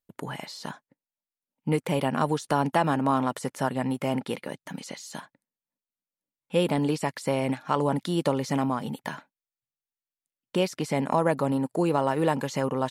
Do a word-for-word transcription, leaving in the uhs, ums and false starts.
puheessa. Nyt heidän avustaan tämän Maanlapset-sarjan niteen kirjoittamisessa. Heidän lisäkseen haluan kiitollisena mainita. Keskisen Oregonin kuivalla ylänköseudulla